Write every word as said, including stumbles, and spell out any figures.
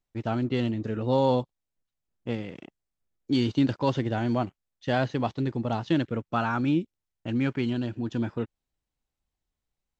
que también tienen entre los dos, eh, y distintas cosas que también, bueno, se hacen bastante comparaciones, pero para mí, en mi opinión, es mucho mejor